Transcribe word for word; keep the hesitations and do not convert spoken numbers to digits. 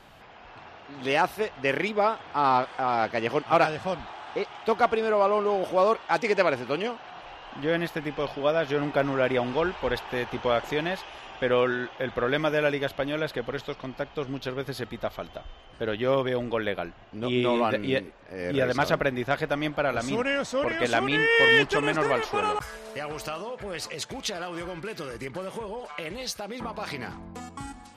le hace, derriba a, a Callejón. Ahora, a Callejón. Eh, toca primero balón, luego jugador. ¿A ti qué te parece, Toño? Yo en este tipo de jugadas, yo nunca anularía un gol por este tipo de acciones, pero el, el problema de la Liga Española es que por estos contactos muchas veces se pita falta. Pero yo veo un gol legal. No, y, no lo han, y, eh, y además aprendizaje tamén para Lamine, porque Lamine por mucho menos va al suelo. ¿Te ha gustado? Pues escucha el audio completo de Tiempo de Juego en esta misma página.